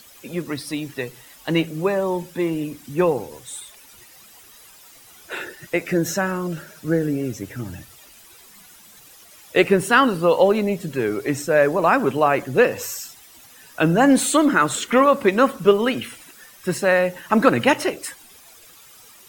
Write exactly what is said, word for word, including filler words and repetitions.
You've received it, and it will be yours. It can sound really easy, can't it? It can sound as though all you need to do is say, well, I would like this, and then somehow screw up enough belief to say, I'm going to get it.